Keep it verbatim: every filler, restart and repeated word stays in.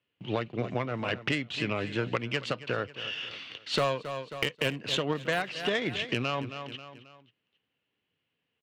like one of my peeps, you know, just, when he gets up there. So, and so we're backstage, you know.